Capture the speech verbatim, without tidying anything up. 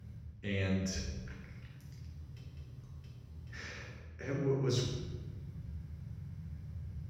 And it was